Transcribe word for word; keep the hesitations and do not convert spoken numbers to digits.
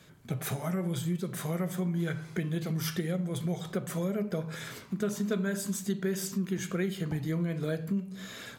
Der Pfarrer, was will der Pfarrer von mir? Ich bin nicht am Sterben, was macht der Pfarrer da? Und das sind dann meistens die besten Gespräche mit jungen Leuten,